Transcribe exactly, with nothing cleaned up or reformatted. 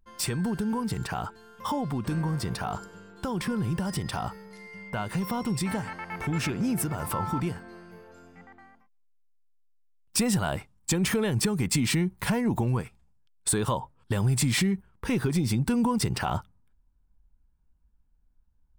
前部灯光检查，后部灯光检查，倒车雷达检查，打开发动机盖，铺设翼子板防护垫。接下来将车辆交给技师开入工位，随后两位技师配合进行灯光检查。